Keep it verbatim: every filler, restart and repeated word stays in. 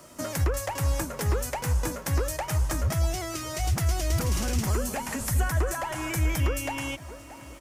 तोहर मंडक सजाई